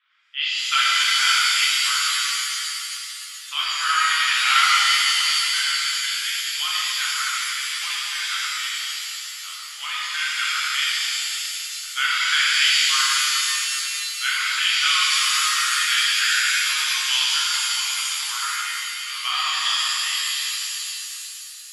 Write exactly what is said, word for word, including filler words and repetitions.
Each section has eight verses. Some prayerfully ask twenty-two, twenty different, twenty-two different people. They would take eight verses. They would read those over a thirty-day period, some a little longer, some a little bit shorter, but about a month each.